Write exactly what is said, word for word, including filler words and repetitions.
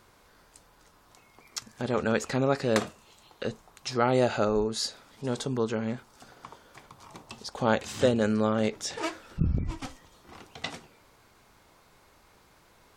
I don't know, it's kind of like a, a dryer hose, you know, a tumble dryer. It's quite thin and light.